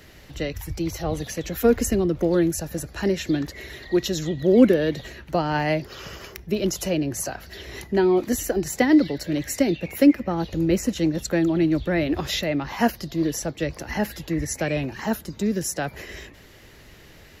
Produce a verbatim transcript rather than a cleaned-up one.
the details, et cetera. Focusing on the boring stuff is a punishment, which is rewarded by the entertaining stuff. Now, this is understandable to an extent, but think about the messaging that's going on in your brain. Oh, shame, I have to do this subject, I have to do the studying, I have to do this stuff.